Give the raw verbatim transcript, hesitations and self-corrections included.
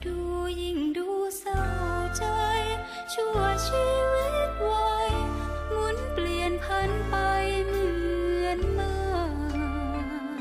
ดูยิ่งดูเศร้าใจชั่วชีวิตวัยหมุนเปลี่ยนพันไปเหมือนมา